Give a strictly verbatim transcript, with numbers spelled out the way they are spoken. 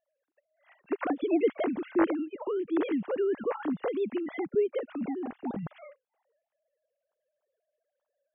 Continue to send freedom and equality and for those who are unfairly being separated from their loved ones.